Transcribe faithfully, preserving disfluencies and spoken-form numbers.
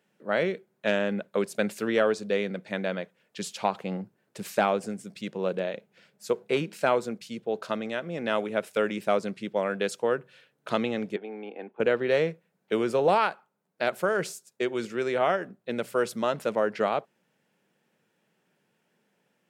right? And I would spend three hours a day in the pandemic just talking to thousands of people a day. So eight thousand people coming at me, and now we have thirty thousand people on our Discord coming and giving me input every day. It was a lot at first. It was really hard in the first month of our drop.